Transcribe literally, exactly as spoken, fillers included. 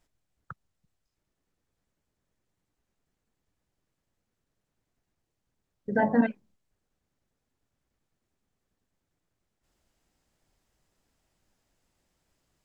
Exatamente.